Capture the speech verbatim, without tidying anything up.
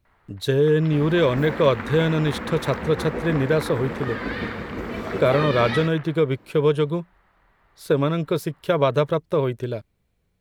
ଜେ.ଏନ୍.ୟୁ.ରେ ଅନେକ ଅଧ୍ୟୟନନିଷ୍ଠ ଛାତ୍ରଛାତ୍ରୀ ନିରାଶ ହୋଇଥିଲେ, କାରଣ ରାଜନୈତିକ ବିକ୍ଷୋଭ ଯୋଗୁଁ ସେମାନଙ୍କ ଶିକ୍ଷା ବାଧାପ୍ରାପ୍ତ ହୋଇଥିଲା।